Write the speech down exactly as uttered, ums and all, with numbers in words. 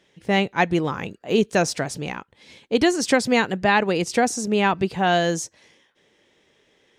thing, I'd be lying. It does stress me out. It doesn't stress me out in a bad way. It stresses me out because